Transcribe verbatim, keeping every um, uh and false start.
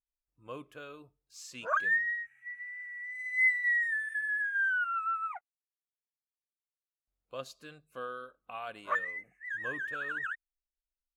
Moto Seekin. Bustin' Fur Audio. Moto